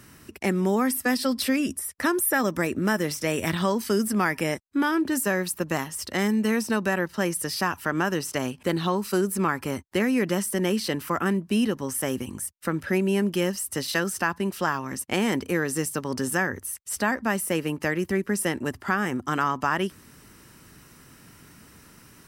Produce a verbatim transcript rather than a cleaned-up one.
and more special treats. Come celebrate Mother's Day at Whole Foods Market. Mom deserves the best, and there's no better place to shop for Mother's Day than Whole Foods Market. They're your destination for unbeatable savings, from premium gifts to show-stopping flowers and irresistible desserts. Start by saving thirty-three percent with Prime on all body